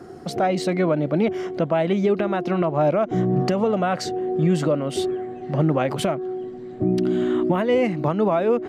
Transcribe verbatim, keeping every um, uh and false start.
अवस्था आइसक्यो भने पनि तपाईले एउटा मात्र नभएर डबल मार्क्स युज गर्नुहोस् भन्नुभएको छ। उहाँले भन्नुभयो